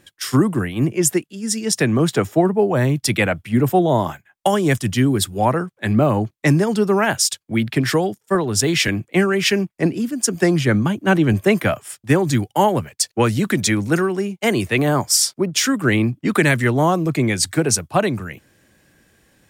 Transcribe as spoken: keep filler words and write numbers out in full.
TruGreen is the easiest and most affordable way to get a beautiful lawn. All you have to do is water and mow, and they'll do the rest. Weed control, fertilization, aeration, and even some things you might not even think of. They'll do all of it, while you can do literally anything else. With TruGreen, you can have your lawn looking as good as a putting green.